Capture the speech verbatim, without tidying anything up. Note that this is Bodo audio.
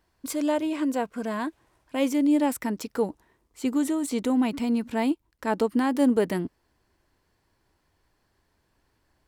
ओनसोलारि हानजाफोरा रायजोनि राजखान्थिखौ जिगुजौ जिद' मायथाइनिफ्राय गादबना दोनबोदों।